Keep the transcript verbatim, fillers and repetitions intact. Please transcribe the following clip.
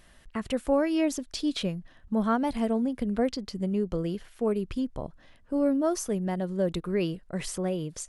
After four years of teaching, Muhammad had only converted to the new belief forty people, who were mostly men of low degree or slaves.